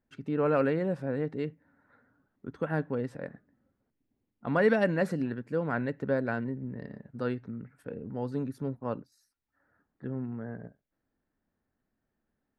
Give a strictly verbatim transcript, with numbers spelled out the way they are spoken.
كتير ولا قليله، فديت ايه بتكون حاجه كويسه يعني. اما ايه بقى الناس اللي بتلاقيهم على النت بقى اللي عاملين آه، دايت م- ف- مبوظين جسمهم خالص، تلاقيهم آه،